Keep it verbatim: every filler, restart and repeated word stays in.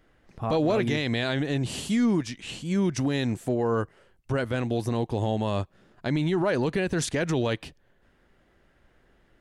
Pop, but what a game, man. I mean, and huge, huge win for Brent Venables in Oklahoma. I mean, you're right. Looking at their schedule, like,